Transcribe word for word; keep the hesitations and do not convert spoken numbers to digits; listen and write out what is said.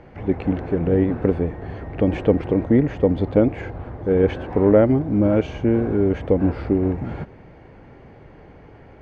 daquilo que a lei prevê. Portanto, estamos tranquilos, estamos atentos a este problema, mas estamos